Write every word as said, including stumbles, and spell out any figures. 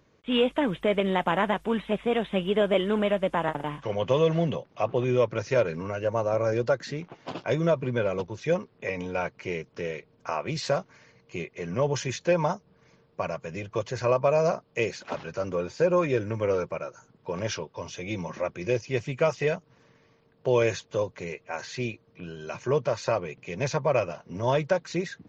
Si está usted en la parada, pulse cero seguido del número de parada. Como todo el mundo ha podido apreciar en una llamada a Radio Taxi, hay una primera locución en la que te avisa que el nuevo sistema para pedir coches a la parada es apretando el cero y el número de parada. Con eso conseguimos rapidez y eficacia, puesto que así la flota sabe que en esa parada no hay taxis